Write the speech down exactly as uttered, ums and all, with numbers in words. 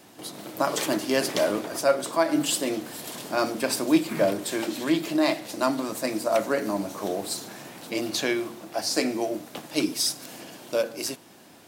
that was twenty years ago. So it was quite interesting um, just a week ago to reconnect a number of the things that I've written on the course into a single piece that is